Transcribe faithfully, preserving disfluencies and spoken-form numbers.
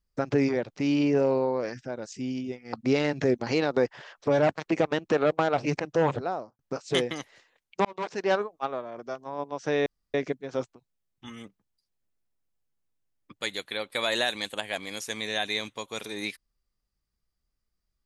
bastante divertido estar así en ambiente, imagínate, fuera prácticamente el alma de la fiesta en todos lados. Entonces, no, no sería algo malo, la verdad, no, no sé qué piensas tú. Mm, Pues yo creo que bailar mientras camino se miraría un poco ridículo.